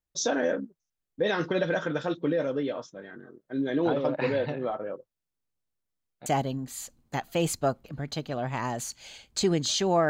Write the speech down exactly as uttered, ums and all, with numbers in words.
بس انا بعيد عن كل ده في الاخر دخلت كليه رياضيه اصلا، يعني علم علوم ودخلت كليه تبع الرياضه. Settings that Facebook in particular has to ensure